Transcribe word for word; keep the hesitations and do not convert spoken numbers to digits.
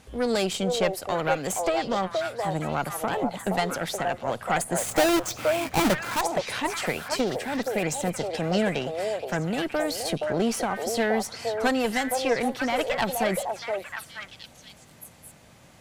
relationships all around the state while having a lot of fun. Events are set up all across the state and across the country, too, trying to create a sense of community, from neighbors to police officers. Plenty of events here in Connecticut outside